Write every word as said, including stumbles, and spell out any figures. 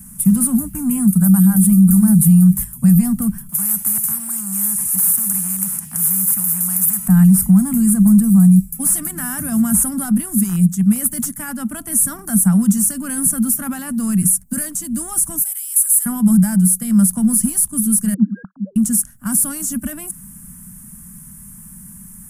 Tidos o rompimento da barragem Brumadinho. O evento vai até amanhã e sobre ele a gente ouve mais detalhes com Ana Luísa Bongiovanni. O seminário é uma ação do Abril Verde, mês dedicado à proteção da saúde e segurança dos trabalhadores. Durante duas conferências serão abordados temas como os riscos dos gradientes, ações de prevenção